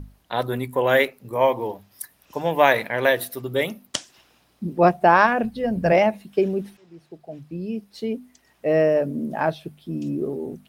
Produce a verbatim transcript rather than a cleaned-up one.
Ah, do Nicolai Gogol. Como vai, Arlete? Tudo bem? Boa tarde, André. Fiquei muito feliz com o convite. É, acho que o